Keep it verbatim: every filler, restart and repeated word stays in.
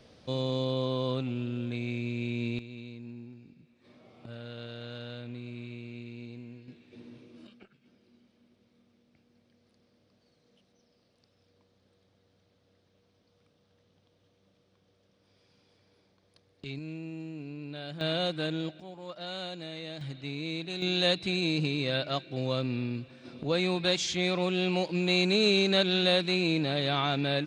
الضالين آمين. إن هذا القرآن يهدي للتي هي أقوم ويبشر المؤمنين الذين يعملون